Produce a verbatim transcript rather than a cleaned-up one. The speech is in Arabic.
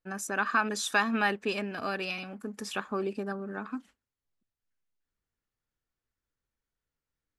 انا الصراحة مش فاهمة ال بي إن آر، يعني ممكن تشرحه لي كده بالراحة؟